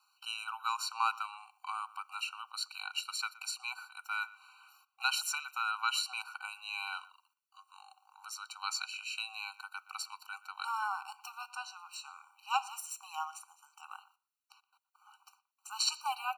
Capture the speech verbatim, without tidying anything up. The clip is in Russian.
и ругался матом под наши выпуски, что все-таки смех — это... Наша цель — это ваш смех, а не вызвать у вас ощущение, как от просмотра эн тэ вэ. А, эн тэ вэ тоже, в общем. Я в детстве смеялась над эн тэ вэ. Вот. Защитный ряд